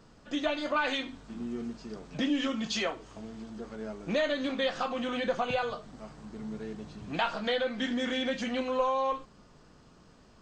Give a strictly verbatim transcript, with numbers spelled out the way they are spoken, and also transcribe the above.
Tidiane Ibrahim di ñu yónni ci yow di ñu yónni ci yow nee na ñun de xamuñu lu ñu defal yàlla ndax mbir mi rëy na ci ndax nee na mbir mi rëy na ci ñun lool